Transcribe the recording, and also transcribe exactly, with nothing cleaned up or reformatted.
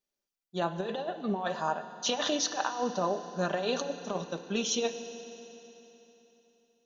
Hja wurde mei har Tsjechyske auto geregeld troch de plysje.